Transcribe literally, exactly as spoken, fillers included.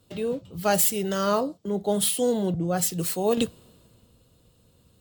vacinal no consumo do ácido fólico